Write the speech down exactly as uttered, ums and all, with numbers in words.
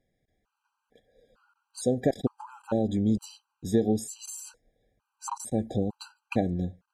cent quatre boulevard du Midi, zéro six, cent cinquante, Cannes.